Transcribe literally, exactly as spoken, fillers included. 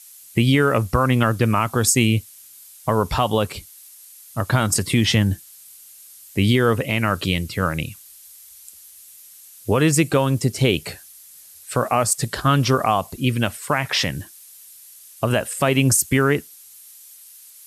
the year of burning our democracy, our republic, our constitution, the year of anarchy and tyranny. What is it going to take for us to conjure up even a fraction of that fighting spirit